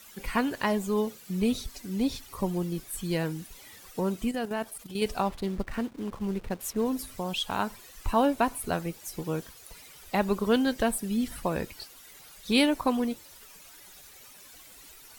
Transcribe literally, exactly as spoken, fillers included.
Man kann also nicht nicht kommunizieren. Und dieser Satz geht auf den bekannten Kommunikationsforscher Paul Watzlawick zurück. Er begründet das wie folgt: Jede Kommunikation